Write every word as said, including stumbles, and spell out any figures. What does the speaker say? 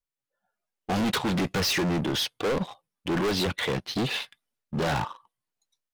On y trouve des passionnés de sport, de loisirs créatifs, d'art.